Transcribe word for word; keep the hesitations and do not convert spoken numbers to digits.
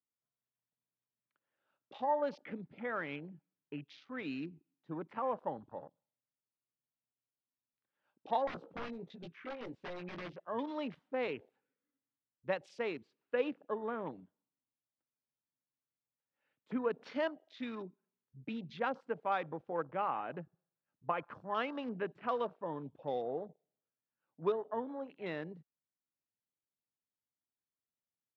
Paul is comparing a tree to a telephone pole. Paul is pointing to the tree and saying it is only faith that saves, faith alone. To attempt to be justified before God by climbing the telephone pole will only end